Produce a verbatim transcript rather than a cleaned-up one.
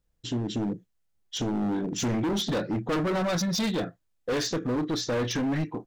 su, su, su, su industria. ¿Y cuál fue la más sencilla? Este producto está hecho en México.